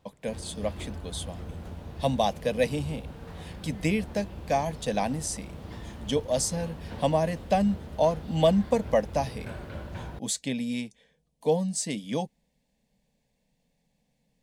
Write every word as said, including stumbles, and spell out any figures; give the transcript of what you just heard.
Doctor सुरक्षित गोस्वामी। हम बात कर रहे हैं कि देर तक कार चलाने से जो असर हमारे तन और मन पर पड़ता है, उसके लिए कौन से योग